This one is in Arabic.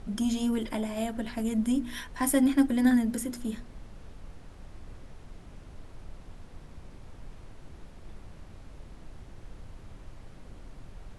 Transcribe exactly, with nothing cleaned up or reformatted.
الدي جي والالعاب والحاجات دي، حاسه ان احنا كلنا هنتبسط فيها.